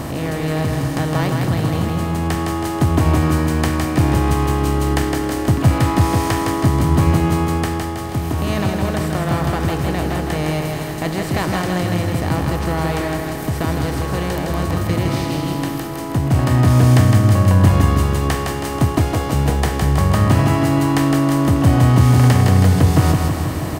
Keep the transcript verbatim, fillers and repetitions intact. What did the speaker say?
area. I like cleaning. And I'm going to start off by making up my bed. I just got my linens out the dryer, so I'm just putting on the fitted sheet.